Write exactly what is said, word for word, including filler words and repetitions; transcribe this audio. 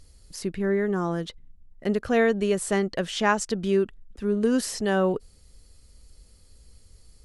superior knowledge, and declared the ascent of Shasta Butte through loose snow